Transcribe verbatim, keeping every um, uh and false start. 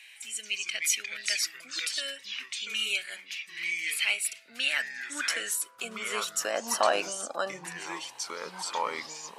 Diese Meditation, das Gute mehren. Das heißt, mehr Gutes in sich zu erzeugen und in sich zu erzeugen